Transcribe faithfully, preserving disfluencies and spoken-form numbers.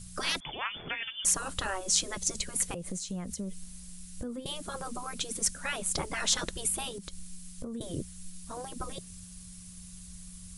Soft eyes she lifted to his face as she answered, "Believe on the Lord Jesus Christ, and thou shalt be saved. Believe, only believe."